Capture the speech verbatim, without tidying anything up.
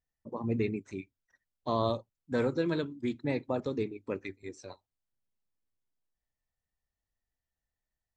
वो हमें देनी थी। आ, दरअसल मतलब वीक में एक बार तो देनी पड़ती थी ऐसा।